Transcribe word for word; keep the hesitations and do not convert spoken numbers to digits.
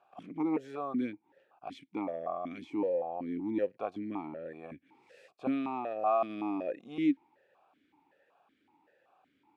받아갈 수 있었는데 아쉽다, 아쉬워, 예, 운이 없다 정말. 예. 자, 이